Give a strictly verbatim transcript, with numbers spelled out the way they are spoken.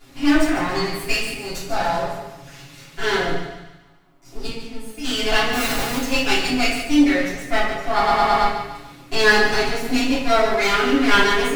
pans around and it's facing the twelve, um, you can see that I'm going to only take my index finger to start the claw, and I just make it go around and around.